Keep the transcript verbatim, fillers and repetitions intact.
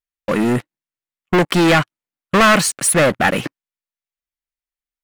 Oy. Lukija Lars Svedberg.